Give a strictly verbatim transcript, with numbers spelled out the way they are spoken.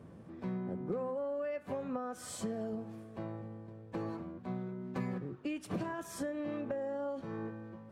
I grow away from myself. Each passing bell